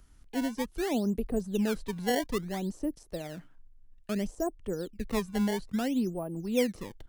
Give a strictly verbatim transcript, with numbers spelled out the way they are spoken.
It is a throne because the most exalted one sits there, and a scepter because the most mighty one wields it.